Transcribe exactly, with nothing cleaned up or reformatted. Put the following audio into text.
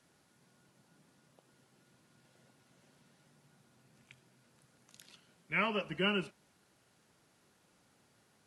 Now that the gun is